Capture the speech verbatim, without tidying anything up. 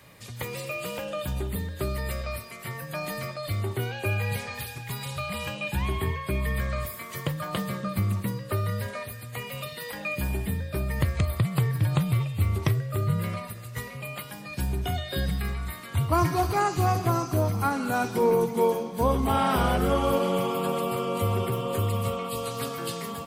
Congo, Congo, Congo, alla Coco, Pomaro.